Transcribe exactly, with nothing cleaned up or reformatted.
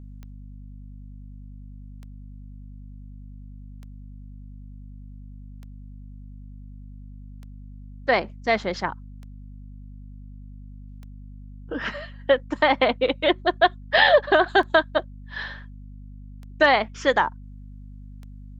对，在学校。对。对，是的。